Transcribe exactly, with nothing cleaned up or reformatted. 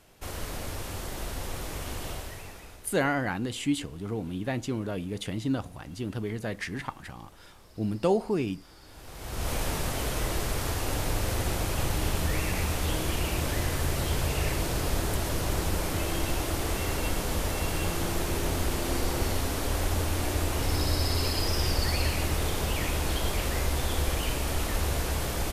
自然而然的需求就是，我们一旦进入到一个全新的环境，特别是在职场上啊，我们都会